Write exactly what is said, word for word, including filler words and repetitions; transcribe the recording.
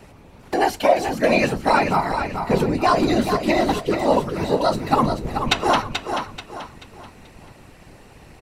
In this case, it's going to use a prying arm, because we got to use the canvas to over, because it doesn't come, doesn't come.